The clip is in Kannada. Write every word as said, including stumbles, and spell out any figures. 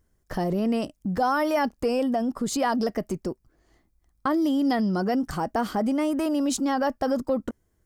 ಖರೇನೆ ಗಾಳ್ಯಾಗ್ ತೇಲ್ದಂಗ್ ಖುಷಿ ಆಗ್ಲಕತ್ತಿತ್ತು ಅಲ್ಲಿ ನನ್ ಮಗನ್ ಖಾತಾ ಹದಿನೈದೇ ನಿಮಿಷ್ನ್ಯಾಗ ತಗದ್ಕೊಟ್ರು.